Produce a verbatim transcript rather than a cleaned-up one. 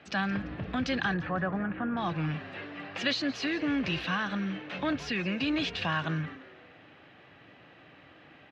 und den Anforderungen von morgen. Zwischen Zügen, die fahren, und Zügen, die nicht fahren.